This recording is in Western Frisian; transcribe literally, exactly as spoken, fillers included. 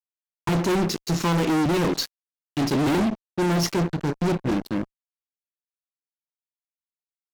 Hy tinkt te fallen yn jild en te min in maatskiplike keerpunten.